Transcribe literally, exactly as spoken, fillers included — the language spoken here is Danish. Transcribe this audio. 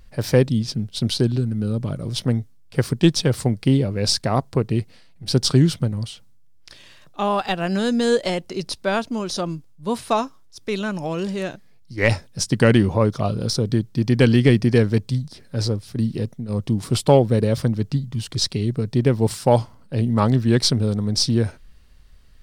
have fat i som, som selvledende medarbejder. Og hvis man kan få det til at fungere og være skarp på det, så trives man også. Og er der noget med, at et spørgsmål som, hvorfor spiller en rolle her? Ja, altså det gør det jo i høj grad. Altså det, det er det, der ligger i det der værdi. Altså fordi, at når du forstår, hvad det er for en værdi, du skal skabe, og det der hvorfor er i mange virksomheder, når man siger,